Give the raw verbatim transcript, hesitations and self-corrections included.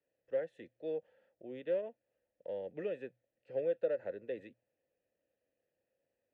할 수 있고, 오히려 어 물론 이제 경우에 따라 다른데 이제